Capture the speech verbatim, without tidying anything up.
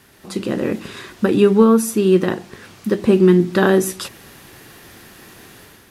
together, but you will see that the pigment does